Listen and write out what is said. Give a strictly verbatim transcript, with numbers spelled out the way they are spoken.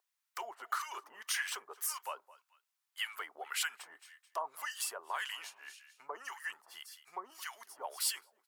都是克敌制胜的资本。因为我们深知，当危险来临时，没有运气，没有侥幸，